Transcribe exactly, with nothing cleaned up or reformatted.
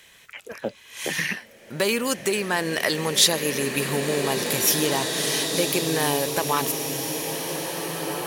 بيروت دايما المنشغل بهموم الكثيرة، لكن طبعا